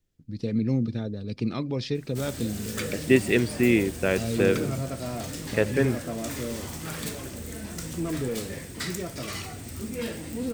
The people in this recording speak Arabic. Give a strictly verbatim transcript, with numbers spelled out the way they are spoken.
بتعمل لهم البتاع ده، لكن اكبر شركه بقى في ال... تي اس ام سي بتاعت ايوه. كانت فين؟